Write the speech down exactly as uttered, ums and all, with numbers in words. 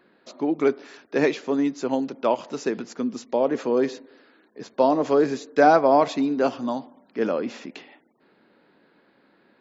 Googelt, der ist von neunzehnhundertachtundsiebzig und ein paar von uns, ein paar von uns ist der wahrscheinlich noch geläufig.